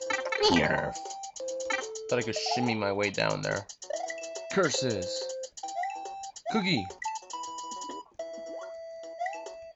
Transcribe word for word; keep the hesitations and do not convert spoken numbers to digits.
Yeah. Thought I could shimmy my way down there. Curses. Cookie.